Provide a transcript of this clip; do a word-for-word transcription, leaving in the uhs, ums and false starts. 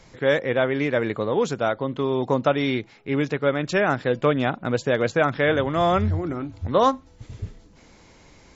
erabili erabiliko dugu, eta kontu kontari ibilteko hementxe, Angel Toña, besteak beste, Angel, egunon? Egunon. Ondo?